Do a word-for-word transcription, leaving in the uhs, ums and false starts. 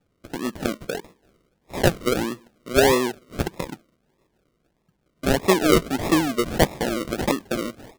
the template has been very welcome. And I think we can see the suffering of something